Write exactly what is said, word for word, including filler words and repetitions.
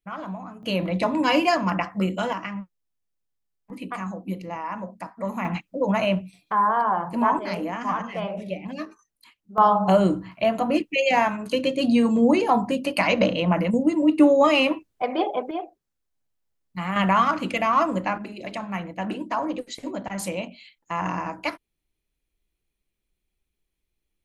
Nó là món ăn kèm để chống ngấy đó, mà đặc biệt đó là ăn thịt À, kho hột vịt là một cặp đôi hoàn hảo luôn đó em. à, Cái ra món này thế, á món hả, ăn làm kèm. đơn giản lắm. Vâng, Ừ, em có biết cái um, cái cái cái dưa muối không, cái cái cải bẹ mà để muối muối chua á em. em biết, em biết. À đó thì cái đó người ta đi ở trong này, người ta biến tấu đi chút xíu, người ta sẽ à, cắt